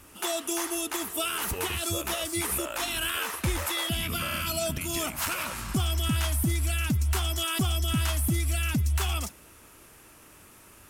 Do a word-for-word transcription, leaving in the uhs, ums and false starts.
Todo mundo faz, quero ver me superar e te levar à loucura. Ha, toma esse grave, toma, toma esse grave, toma.